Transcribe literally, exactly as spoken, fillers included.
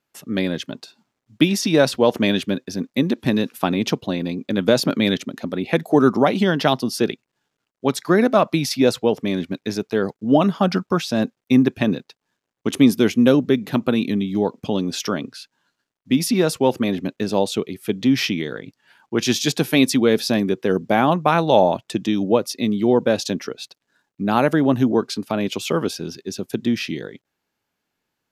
Management. B C S Wealth Management is an independent financial planning and investment management company headquartered right here in Johnson City. What's great about B C S Wealth Management is that they're one hundred percent independent, which means there's no big company in New York pulling the strings. B C S Wealth Management is also a fiduciary, which is just a fancy way of saying that they're bound by law to do what's in your best interest. Not everyone who works in financial services is a fiduciary.